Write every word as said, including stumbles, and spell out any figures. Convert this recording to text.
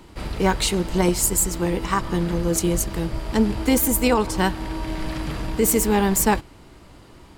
The actual place, this is where it happened all those years ago. And this is the altar. This is where I'm sac-